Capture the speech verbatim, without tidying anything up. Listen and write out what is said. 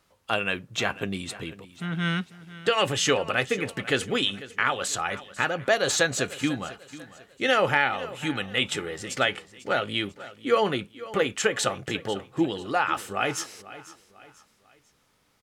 I don't know, Japanese people. Mm-hmm. Don't know for sure, but I think it's because we, our side, had a better sense of humor. You know how human nature is. It's like, well, you you only play tricks on people who will laugh, right?